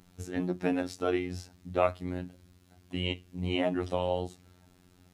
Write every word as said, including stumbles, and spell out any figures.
Independent studies document the Neanderthals